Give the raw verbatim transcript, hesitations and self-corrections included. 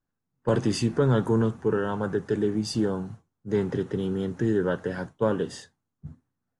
Participa en algunos programas de televisión de entretenimiento y debates actuales.